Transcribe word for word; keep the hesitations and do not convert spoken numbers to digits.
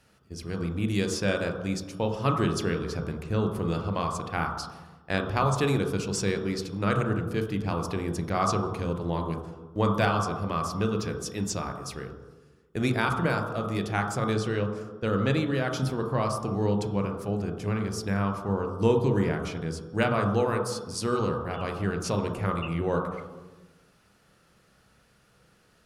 Israeli media said at least twelve hundred Israelis have been killed from the Hamas attacks, and Palestinian officials say at least nine hundred fifty Palestinians in Gaza were killed, along with one thousand Hamas militants inside Israel. In the aftermath of the attacks on Israel, there are many reactions from across the world to what unfolded. Joining us now for a local reaction is Rabbi Lawrence Zerler, rabbi here in Sullivan County, New York.